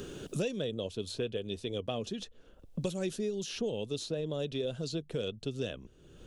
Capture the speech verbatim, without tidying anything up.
They may not have said anything about it, but I feel sure the same idea has occurred to them.